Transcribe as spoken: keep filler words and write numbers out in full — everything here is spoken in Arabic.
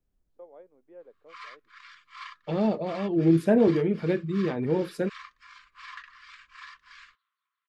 هو عين ويبيع الاكونت عادي. اه اه اه ومن ثانوي بيعملوا الحاجات دي، يعني هو في سنه